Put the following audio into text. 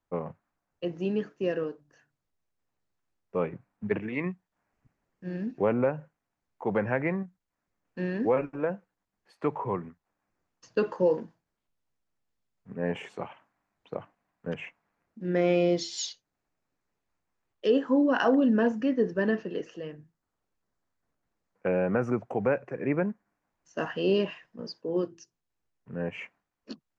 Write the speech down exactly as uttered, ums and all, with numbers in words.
اه. اديني اختيارات. طيب، برلين امم ولا كوبنهاجن امم ولا ستوكهولم؟ ستوكهولم. ماشي، صح صح. ماشي. ماشي. ايه هو اول مسجد اتبنى في الاسلام؟ آه مسجد قباء تقريبا. صحيح، مظبوط. ماشي.